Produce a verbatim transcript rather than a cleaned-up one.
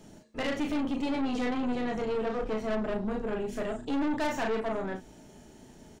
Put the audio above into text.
Pero Stephen King tiene millones y millones de libros porque ese hombre es muy prolífero y nunca sabía por dónde.